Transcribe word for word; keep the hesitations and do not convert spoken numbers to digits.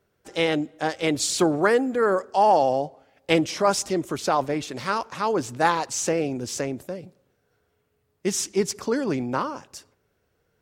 and uh, and surrender all and trust him for salvation. How how is that saying the same thing? It's it's clearly not.